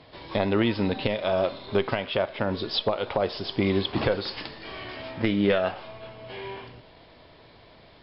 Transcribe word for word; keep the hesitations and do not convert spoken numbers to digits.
And the reason the can uh, the crankshaft turns at twice the speed is because the uh,